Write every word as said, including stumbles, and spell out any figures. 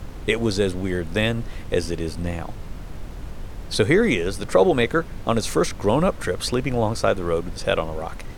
It was as weird then as it is now. So here he is, the troublemaker, on his first grown-up trip, sleeping alongside the road with his head on a rock.